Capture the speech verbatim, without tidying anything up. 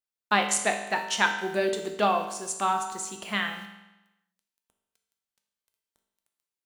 I expect that chap will go to the dogs as fast as he can.